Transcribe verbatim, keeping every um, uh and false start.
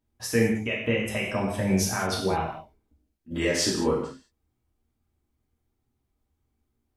soon to get their take on things as well. Yes, it would.